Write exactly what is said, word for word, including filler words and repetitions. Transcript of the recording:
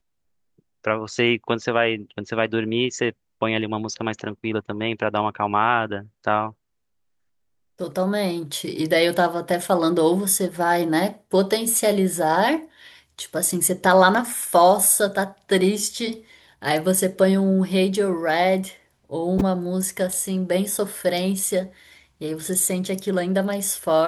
Pra você, quando você vai, quando você vai dormir, você põe ali uma música mais tranquila também pra dar uma acalmada, tal. Totalmente. E daí eu tava até falando, ou você vai, né, potencializar, tipo assim, você tá lá na fossa, tá triste, aí você põe um Radiohead ou uma música assim, bem sofrência, e aí você sente aquilo ainda mais forte.